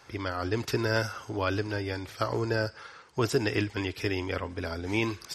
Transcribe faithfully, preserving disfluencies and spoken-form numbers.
بما علمتنا وعلمنا ينفعنا وزدنا علما يا كريم يا رب العالمين.